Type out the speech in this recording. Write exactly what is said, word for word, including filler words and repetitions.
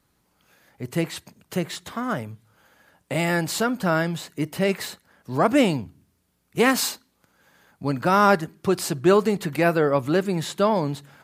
It takes takes time. And sometimes it takes rubbing. Yes. When God puts a building together of living stones,